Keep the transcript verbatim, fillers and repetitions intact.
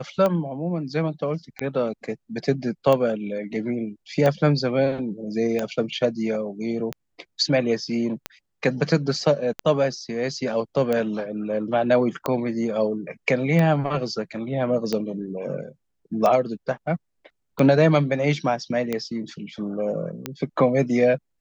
الأفلام عموما زي ما أنت قلت كده كانت بتدي الطابع الجميل في أفلام زمان زي أفلام شادية وغيره، إسماعيل ياسين. كانت بتدي الص- الطابع السياسي أو الطابع ال- ال- المعنوي الكوميدي، أو ال- كان ليها مغزى كان ليها مغزى من ال- من العرض بتاعها. كنا دايما بنعيش مع إسماعيل ياسين في ال- في ال- في الكوميديا.